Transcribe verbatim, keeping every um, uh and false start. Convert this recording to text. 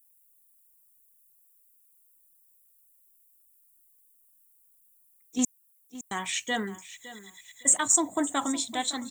Ja, stimmt. Ist auch so 'n Grund, warum ich in Deutschland